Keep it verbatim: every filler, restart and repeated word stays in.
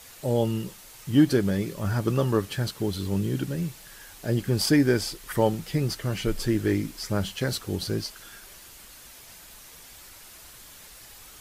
on Udemy. I have a number of chess courses on Udemy, and you can see this from Kingscrusher T V slash chess courses.